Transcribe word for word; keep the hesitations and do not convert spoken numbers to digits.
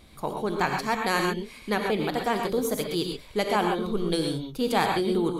ของคนต่างชาตินั้นนับเป็นมาตรการกระตุ้นเศรษฐกิจและการลงทุนหนึ่งที่จะดึงดูด